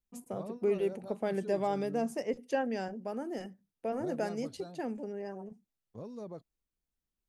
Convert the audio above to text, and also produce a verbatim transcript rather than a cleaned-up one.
Artık Allah böyle ya, bu ben de kafayla şey devam olacağım ya. ederse edeceğim yani. Bana ne? Bana ne? Ya Ben ben niye bak ben çekeceğim bunu yani? vallahi bak